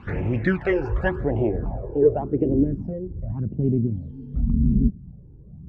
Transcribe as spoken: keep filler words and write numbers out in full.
We do things different here. You're about to get a lesson on how to play the game.